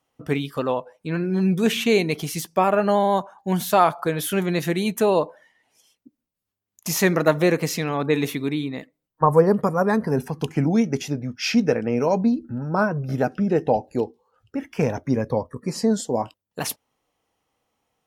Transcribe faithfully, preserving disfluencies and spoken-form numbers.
pericolo in, un, in due scene che si sparano un sacco e nessuno viene ferito, ti sembra davvero che siano delle figurine. Ma vogliamo parlare anche del fatto che lui decide di uccidere Nairobi, ma di rapire Tokyo. Perché rapire Tokyo? Che senso ha? La